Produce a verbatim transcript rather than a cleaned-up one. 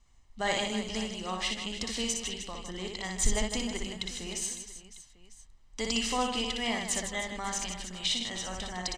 by enabling the option Interface Pre-Populate and selecting the interface. The default gateway and subnet mask information is automatically